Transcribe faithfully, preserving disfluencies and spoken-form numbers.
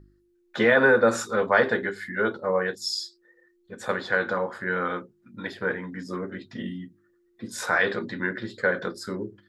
gerne das äh, weitergeführt, aber jetzt, jetzt habe ich halt auch für nicht mehr irgendwie so wirklich die, die Zeit und die Möglichkeit dazu.